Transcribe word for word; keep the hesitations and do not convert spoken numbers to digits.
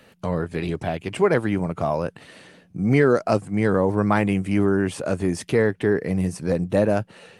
or video package, whatever you want to call it, Mirror of Miro, reminding viewers of his character and his vendetta.